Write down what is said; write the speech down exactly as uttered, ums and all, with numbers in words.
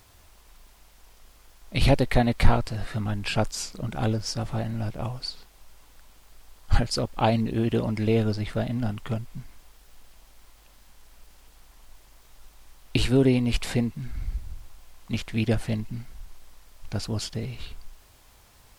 Ich hatte keine Karte für meinen Schatz und alles sah verändert aus. Als ob Einöde und Leere sich verändern könnten. Ich würde ihn nicht finden, nicht wiederfinden, das wusste ich.